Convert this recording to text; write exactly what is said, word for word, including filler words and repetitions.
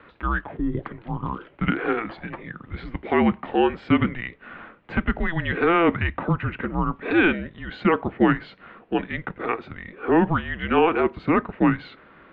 very cool converter that it has in here. This is the Pilot Con seventy. Typically, when you have a cartridge converter pin, you sacrifice on ink capacity. However, you do not have to sacrifice